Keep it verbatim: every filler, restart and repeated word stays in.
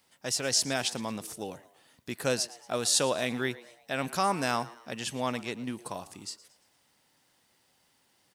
I said I smashed him on the floor because I was so angry. And I'm calm now. I just want to get new coffees.